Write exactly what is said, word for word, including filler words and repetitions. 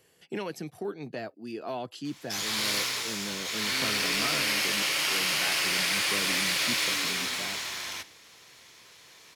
You know, it's important that we all keep that in the in the in the front of our mind and in the back of the mind so that we can keep something like that.